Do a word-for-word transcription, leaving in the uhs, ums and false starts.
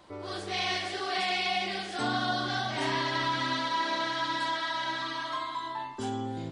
Os meus joelhos vou dobrar.